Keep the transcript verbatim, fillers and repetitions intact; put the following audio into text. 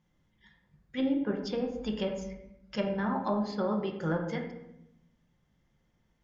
Pre-purchased tickets can now also be collected.